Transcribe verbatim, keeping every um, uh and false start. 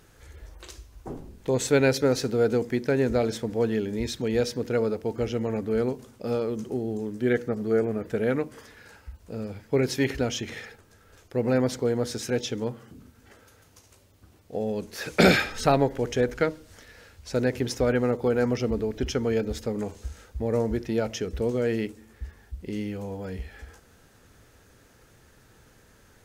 To sve ne sme da se dovede u pitanje, da li smo bolji ili nismo, jesmo, treba da pokažemo na duelu, u direktnom duelu na terenu. Pored svih naših problema s kojima se srećemo od samog početka, sa nekim stvarima na koje ne možemo da utičemo, jednostavno moramo biti jači od toga i, i ovaj,